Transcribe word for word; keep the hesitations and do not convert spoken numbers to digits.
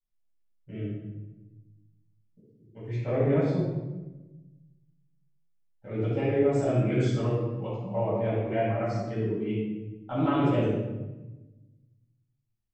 مم. مفيش ترجي نفسه؟ طب انت بتعمل ايه مثلا من غير اشتراك وتطوع كده وانت قاعد مع نفسك كده وايه؟ اما اعمل كذا.